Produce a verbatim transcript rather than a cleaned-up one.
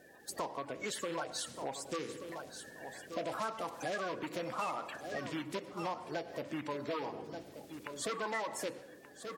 stock of the Israelites was there. But the heart of Pharaoh became hard, and he did not let the people go. So the Lord said,